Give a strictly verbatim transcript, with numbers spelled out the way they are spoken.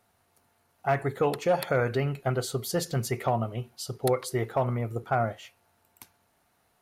Agriculture, herding and a subsistence economy supports the economy of the parish.